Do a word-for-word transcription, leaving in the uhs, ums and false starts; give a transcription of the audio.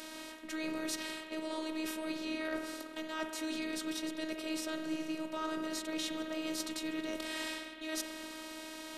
dreamers. It will only be for a year and not two years, which has been the case under the Obama administration when they instituted it. U S